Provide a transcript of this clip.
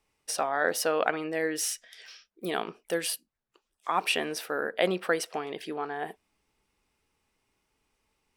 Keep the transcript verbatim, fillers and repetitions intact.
are. So, I mean, there's, you know, there's options for any price point if you want to.